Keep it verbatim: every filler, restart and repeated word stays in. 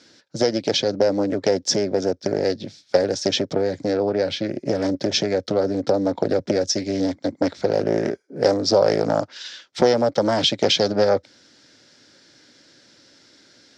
Az egyik esetben mondjuk egy cégvezető egy fejlesztési projektnél óriási jelentőséget tulajdonít annak, hogy a piaci igényeknek megfelelően zajljon a folyamat. A másik esetben